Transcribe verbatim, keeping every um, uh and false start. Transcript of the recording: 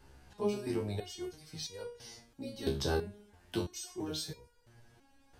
Disposa d'il·luminació artificial mitjançant tubs fluorescents.